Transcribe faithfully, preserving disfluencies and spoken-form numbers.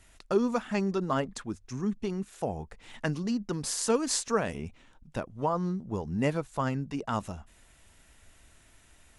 overhang the night with drooping fog, and lead them so astray that one will never find the other.